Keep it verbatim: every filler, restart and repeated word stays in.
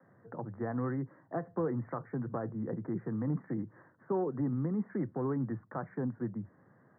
of January, as per instructions by the Education Ministry. So the Ministry, following discussions with the